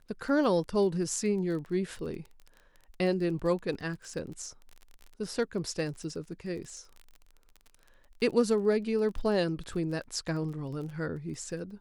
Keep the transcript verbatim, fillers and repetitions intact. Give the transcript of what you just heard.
The colonel told his senior briefly, and in broken accents, the circumstances of the case. It was a regular plan between that scoundrel and her, he said.